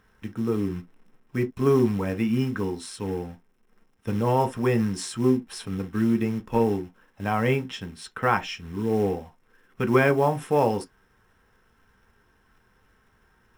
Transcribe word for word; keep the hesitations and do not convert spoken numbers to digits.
the gloom, with bloom where the eagles soar. The north wind swoops from the brooding pole, and our ancients crash and roar. But where one falls